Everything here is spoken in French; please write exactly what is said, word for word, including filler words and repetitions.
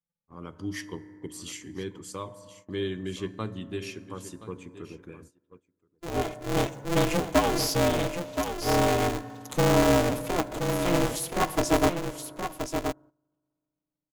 à la bouche comme, comme si je fumais, tout ça. Mais, mais j'ai pas d'idée, je sais pas si toi tu peux m'éclairer. Mais je pense, euh, je pense euh, que le fait qu'on fait du sport, ça va, du sport, ça va